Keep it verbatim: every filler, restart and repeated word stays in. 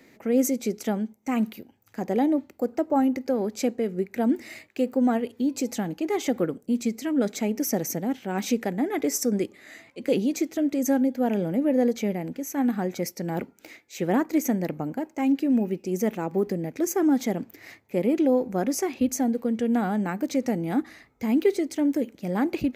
Crazy చిత్రం thank you. కథలను కొత్త పాయింట్తో చెప్పే విక్రమ్ కే కుమార్ ఈ చిత్రానికి దర్శకుడు. ఈ చిత్రంలో చైతు సరసన రాశి ఖన్నా నటిస్తుంది. ఇక ఈ చిత్రం టీజర్ని త్వరలోనే విడుదల చేయడానికి సన్నాహాలు చేస్తున్నారు. శివరాత్రి సందర్భంగా థ్యాంక్ యూ మూవీ టీజర్ రాబోతున్నట్లు సమాచారం. కెరీర్లో వరుస hits అందుకుంటున్న Naga Chaitanya thank you చిత్రంతో ఎలాంటి హిట్